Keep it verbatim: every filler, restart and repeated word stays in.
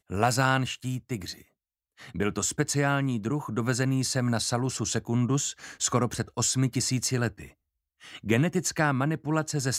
Lazánští tygři. Byl to speciální druh dovezený sem na Salusu secundus skoro před osmi tisíci lety. Genetická manipulace ze